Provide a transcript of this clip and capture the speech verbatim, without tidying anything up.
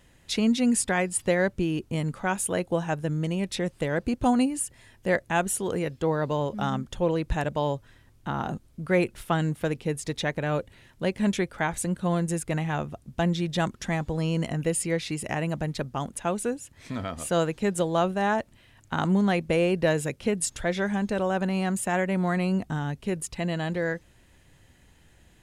Changing Strides Therapy in Cross Lake will have the miniature therapy ponies. They're absolutely adorable, mm-hmm. um, totally pettable, uh, great fun for the kids to check it out. Lake Country Crafts and Cones is going to have bungee jump trampoline, and this year she's adding a bunch of bounce houses. So the kids will love that. Uh, Moonlight Bay does a kids treasure hunt at eleven a.m. Saturday morning. Uh, kids ten and under